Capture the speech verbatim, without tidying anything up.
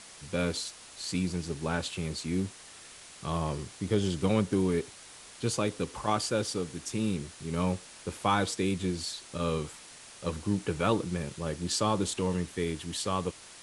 best seasons of Last Chance U, um, because just going through it, just like the process of the team, you know, the five stages of of group development. Like we saw the storming phase, we saw the